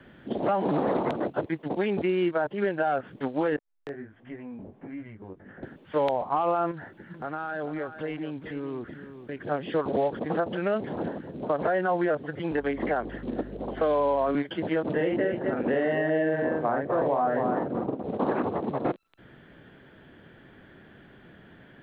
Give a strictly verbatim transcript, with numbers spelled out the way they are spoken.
some a bit windy, but even that, the weather is getting really good. So Alan and I, we are planning to make some short walks this afternoon, but right now we are setting the base camp. So I will keep you updated, and then bye for a while.